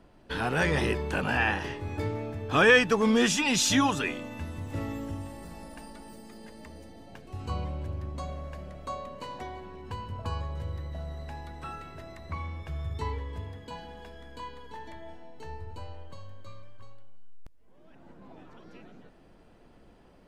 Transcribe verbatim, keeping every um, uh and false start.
腹が減ったな。早いとこ飯にしようぜ。